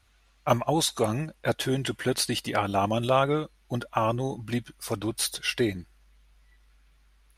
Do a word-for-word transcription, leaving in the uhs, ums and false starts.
Am Ausgang ertönte plötzlich die Alarmanlage und Arno blieb verdutzt stehen.